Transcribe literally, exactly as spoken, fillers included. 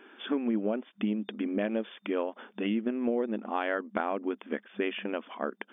whom we once deemed to be men of skill, they even more than I are bowed with vexation of heart.